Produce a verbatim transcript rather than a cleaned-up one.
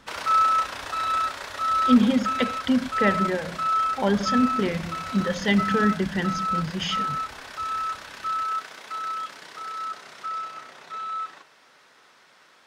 In his active career, Olsen played in the central defence position.